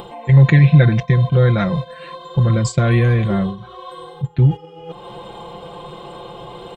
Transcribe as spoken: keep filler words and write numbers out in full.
Tengo que vigilar el templo del agua, como la savia del agua. ¿Y tú?